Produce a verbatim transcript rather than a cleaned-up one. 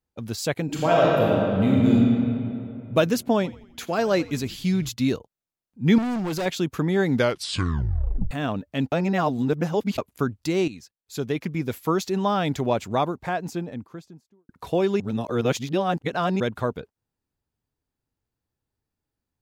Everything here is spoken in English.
of the second Twilight film, New Moon. By this point, Twilight is a huge deal. New Moon was actually premiering that soon town and banging out for days so they could be the first in line to watch Robert Pattinson and Kristen Stewart coyly get on red carpet.